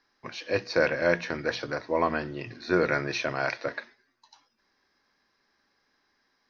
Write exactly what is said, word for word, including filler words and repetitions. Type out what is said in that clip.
S egyszerre elcsöndesedett valamennyi, zörrenni se mertek.